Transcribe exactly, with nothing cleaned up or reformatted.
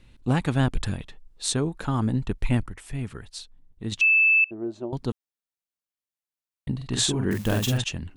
Lack of appetite, so common to pampered favorites, is the result of disordered digestion.